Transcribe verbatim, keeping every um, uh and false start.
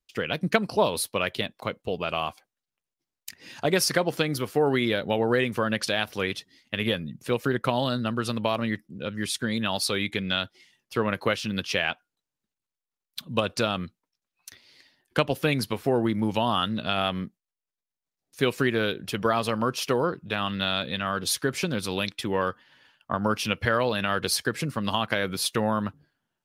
straight. I can come close, but I can't quite pull that off. I guess a couple things before we, uh, while we're waiting for our next athlete. And again, feel free to call in. Numbers on the bottom of your of your screen. Also, you can uh, throw in a question in the chat. But um, a couple things before we move on. Um, feel free to to browse our merch store down uh, in our description. There's a link to our our merch and apparel in our description from the Hawkeye of the Storm